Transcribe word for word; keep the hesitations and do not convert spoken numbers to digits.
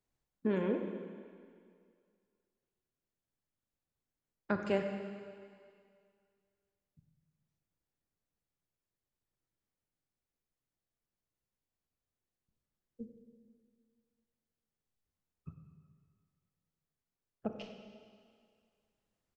Hmm, okay. Okay.